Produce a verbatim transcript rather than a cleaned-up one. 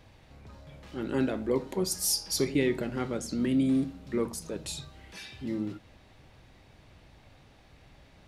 and under blog posts. So here you can have as many blogs that you